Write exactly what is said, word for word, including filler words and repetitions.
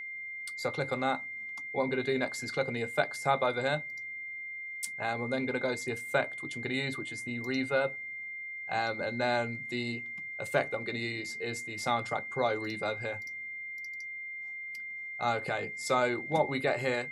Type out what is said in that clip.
So I'll click on that. What I'm going to do next is click on the Effects tab over here. Um, I'm then going to go to the effect which I'm going to use, which is the reverb. Um, and then the effect I'm going to use is the Soundtrack Pro reverb here. Okay, so what we get here